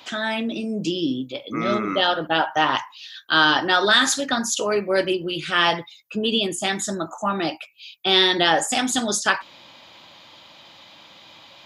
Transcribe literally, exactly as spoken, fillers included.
time indeed. No mm. doubt about that. Uh, now, last week on Storyworthy, we had comedian Samson McCormick, and uh, Samson was talking